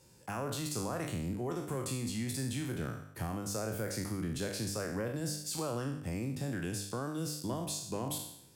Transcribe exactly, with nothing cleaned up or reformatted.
Allergies to lidocaine or the proteins used in Juvederm. Common side effects include injection site redness, swelling, pain, tenderness, firmness, lumps, bumps,